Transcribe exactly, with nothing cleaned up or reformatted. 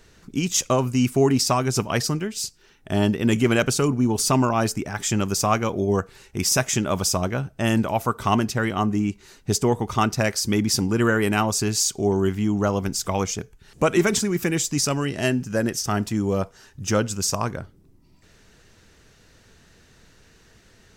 each of the forty sagas of Icelanders. And in a given episode, we will summarize the action of the saga or a section of a saga and offer commentary on the historical context, maybe some literary analysis, or review relevant scholarship. But eventually we finish the summary, and then it's time to uh, judge the saga.